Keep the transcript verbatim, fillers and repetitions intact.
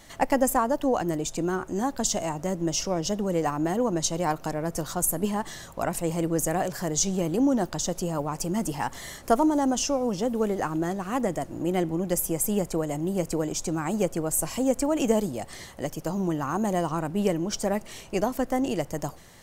أكد سعادته أن الاجتماع ناقش إعداد مشروع جدول الأعمال ومشاريع القرارات الخاصة بها ورفعها لوزراء الخارجية لمناقشتها واعتمادها. تضمن مشروع جدول الأعمال عددا من البنود السياسية والأمنية والاجتماعية والصحية والإدارية التي تهم العمل العربي المشترك، إضافة إلى التدخل